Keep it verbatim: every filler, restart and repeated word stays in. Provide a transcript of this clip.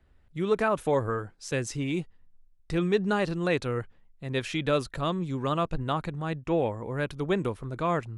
"You look out for her," says he, "till midnight and later, and if she does come, you run up and knock at my door or at the window from the garden.